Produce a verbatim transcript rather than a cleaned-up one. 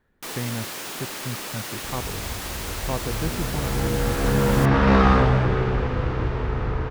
famous sixteenth century cobblers, thought that this is one of